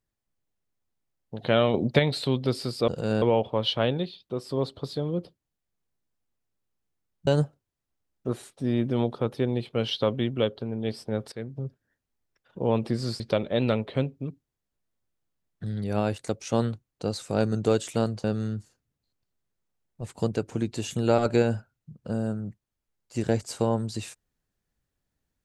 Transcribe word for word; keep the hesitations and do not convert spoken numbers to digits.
Keine Ahnung. Denkst du, das ist Äh, aber auch wahrscheinlich, dass sowas passieren wird? dann, Dass die Demokratie nicht mehr stabil bleibt in den nächsten Jahrzehnten und diese sich dann ändern könnten? mm, ja, ich glaube schon, dass vor allem in Deutschland ähm, aufgrund der politischen Lage ähm, die Rechtsform sich